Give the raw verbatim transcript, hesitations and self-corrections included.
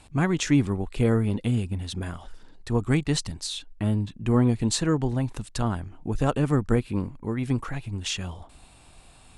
My retriever will carry an egg in his mouth to a great distance and during a considerable length of time without ever breaking or even cracking the shell.